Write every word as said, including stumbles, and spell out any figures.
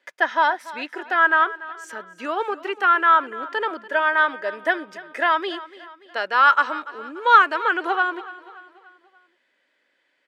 तः स्वीकृतानां सद्यो मुद्रितानां नूतनमुद्राणां गन्धं जिघ्रामि, तदा अहम् उन्मादम् अनुभवामि।